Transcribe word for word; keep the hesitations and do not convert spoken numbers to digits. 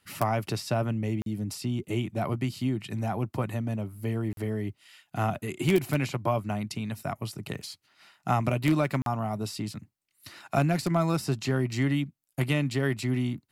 five to seven, maybe even see eight. That would be huge, and that would put him in a very, very. Uh, he would finish above nineteen if that was the case. Um, but I do like Amon-Ra this season. Uh, next on my list is Jerry Jeudy. Again, Jerry Jeudy